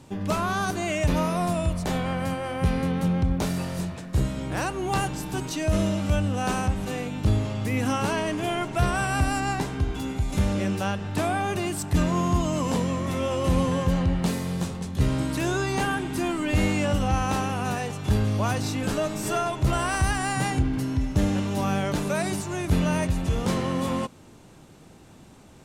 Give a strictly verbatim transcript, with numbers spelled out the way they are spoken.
Body holds her and watch the children laughing behind her back in that dirty schoolroom. Too young to realize why she looks so blank and why her face reflects